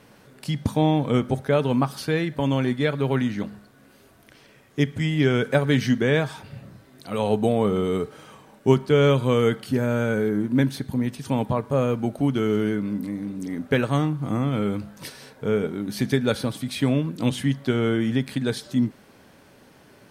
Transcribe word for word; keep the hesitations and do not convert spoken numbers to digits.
qui prend euh, pour cadre Marseille pendant les guerres de religion. Et puis euh, Hervé Joubert, alors bon, euh, auteur euh, qui a, même ses premiers titres, on n'en parle pas beaucoup, de euh, Pèlerin, hein, euh, euh, c'était de la science-fiction. Ensuite, euh, il écrit de la steam